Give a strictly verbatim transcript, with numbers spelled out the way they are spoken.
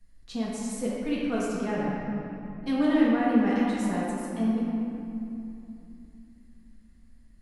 chance to sit pretty close together. And when I'm writing my exercises and